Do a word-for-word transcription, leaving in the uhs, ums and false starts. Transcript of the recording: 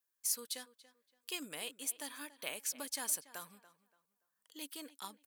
سوچا کہ میں اس طرح ٹیکس بچا سکتا ہوں، لیکن اب